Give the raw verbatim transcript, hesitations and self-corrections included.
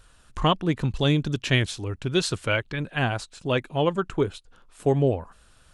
promptly complained to the Chancellor to this effect and asked, like Oliver Twist, for more.